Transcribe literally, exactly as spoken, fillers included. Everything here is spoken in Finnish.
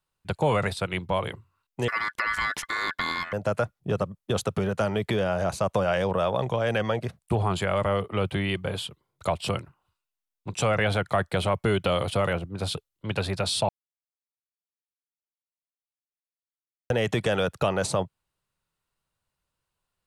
coverissa niin paljon. Niin. Tätä, jota, josta pyydetään nykyään ihan satoja euroa, vaanko enemmänkin. Tuhansia euroa löytyy eBayssä, katsoin. Mutta se on eri asia, kaikkea saa pyytää, se on eri asia, mitä, mitä siitä saa. Ei tykännyt, että kannessa on